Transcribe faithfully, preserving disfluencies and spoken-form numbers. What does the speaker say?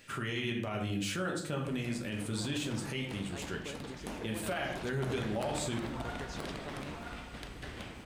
created by the insurance companies, and physicians hate these restrictions. In fact, there have been lawsuits.